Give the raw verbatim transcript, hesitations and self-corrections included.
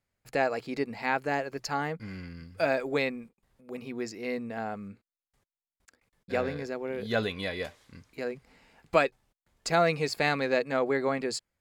that. Like he didn't have that at the time. Mm. Uh, when when he was in um, Yelling, uh, is that what it is? Yelling, yeah, yeah. Mm. Yelling. But telling his family that, no, we're going to